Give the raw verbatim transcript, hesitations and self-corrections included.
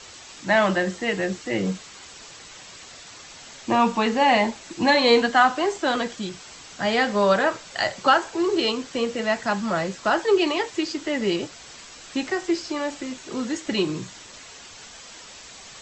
Não, deve ser, deve ser. Não, pois é. Não, e ainda tava pensando aqui. Aí agora, é, quase ninguém tem T V a cabo mais. Quase ninguém nem assiste T V. Fica assistindo esses, os streamings.